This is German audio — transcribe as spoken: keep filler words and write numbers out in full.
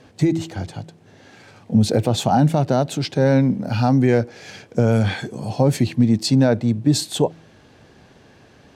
Tätigkeit hat. Um es etwas vereinfacht darzustellen, haben wir äh, häufig Mediziner, die bis zur